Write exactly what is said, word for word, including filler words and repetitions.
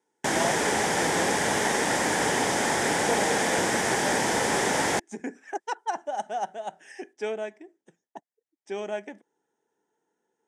चोर आके चोर आके